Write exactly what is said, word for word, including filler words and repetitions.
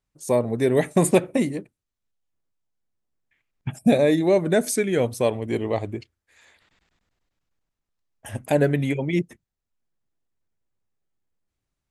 صار مدير وحدة صحية. ايوه، بنفس اليوم صار مدير الوحدة. انا من يوميت.